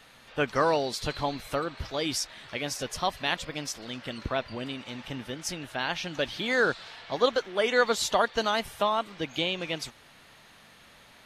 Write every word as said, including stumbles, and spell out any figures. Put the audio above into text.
The girls took home third place against a tough matchup against Lincoln Prep, winning in convincing fashion. But here, a little bit later of a start than I thought, the game against